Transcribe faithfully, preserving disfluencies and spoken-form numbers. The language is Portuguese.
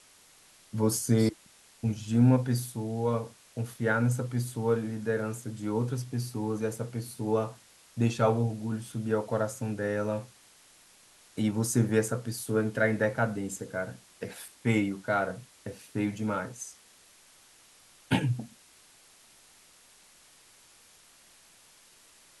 Você ungir uma pessoa, confiar nessa pessoa, liderança de outras pessoas, e essa pessoa deixar o orgulho subir ao coração dela, e você vê essa pessoa entrar em decadência, cara. É feio, cara. É feio demais.